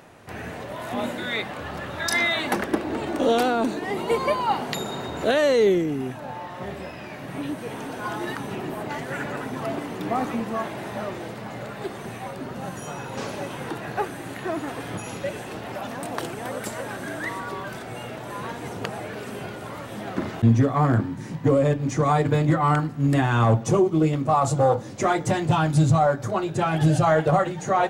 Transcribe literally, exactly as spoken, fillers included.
On three. Three! Uh, hey! Bend your arm. Go ahead and try to bend your arm now. Totally impossible. Try ten times as hard, twenty times as hard. The harder you try,